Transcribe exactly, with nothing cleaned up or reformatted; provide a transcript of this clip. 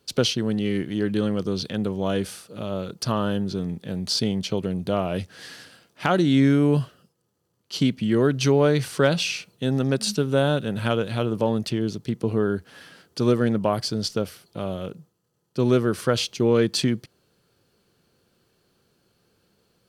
especially when you, you're dealing with those end-of-life uh, times and, and seeing children die. How do you keep your joy fresh in the midst of that? And how do, how do the volunteers, the people who are delivering the boxes and stuff, uh, deliver fresh joy to people?